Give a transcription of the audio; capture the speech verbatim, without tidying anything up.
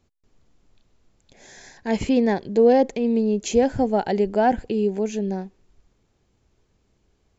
афина дуэт имени чехова олигарх и его жена